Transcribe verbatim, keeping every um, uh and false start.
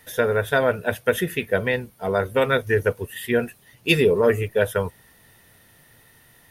s'adreçaven específicament a les dones des de posicions ideològiques enfocades.